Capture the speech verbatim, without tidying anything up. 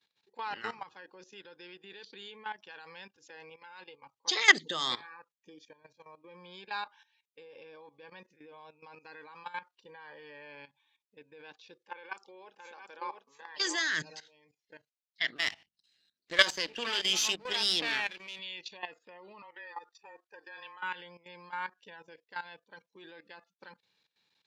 Qua a No. Roma fai così, lo devi dire prima, chiaramente se hai animali, ma qua ce ne Certo, sono gatti, ce ne sono duemila e, e ovviamente ti devono mandare la macchina e, e deve accettare la corsa, però vengono esatto. chiaramente. Eh beh, però se tu lo Dipendono dici pure a prima, termini, cioè se uno che accetta gli animali in, in macchina, se il cane è tranquillo, il gatto è tranquillo.